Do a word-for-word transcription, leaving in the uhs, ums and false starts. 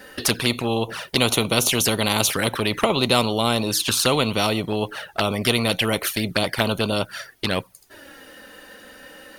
to people, you know, to investors that are going to ask for equity probably down the line is just so invaluable. Um, and getting that direct feedback kind of in a, you know,